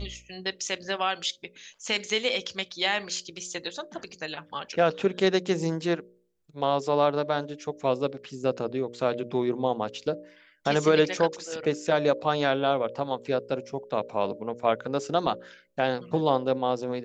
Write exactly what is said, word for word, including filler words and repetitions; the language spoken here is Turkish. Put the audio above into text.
üstünde bir sebze varmış gibi, sebzeli ekmek yermiş gibi hissediyorsan tabii ki de lahmacun Ya olabilir. Türkiye'deki zincir mağazalarda bence çok fazla bir pizza tadı yok. Sadece doyurma amaçlı. Hani böyle Kesinlikle çok katılıyorum. spesyal yapan yerler var. Tamam, fiyatları çok daha pahalı. Bunun farkındasın ama Hı yani hı. kullandığı malzemeyi